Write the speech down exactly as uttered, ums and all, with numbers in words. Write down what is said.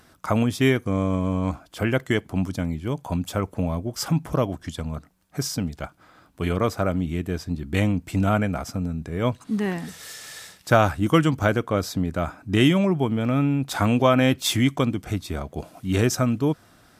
강훈시의 그 전략기획본부장이죠. 검찰공화국 삼포라고 규정을 했습니다. 뭐 여러 사람이 이에 대해서 이제 맹 비난에 나섰는데요. 네. 자, 이걸 좀 봐야 될 것 같습니다. 내용을 보면은 장관의 지휘권도 폐지하고 예산도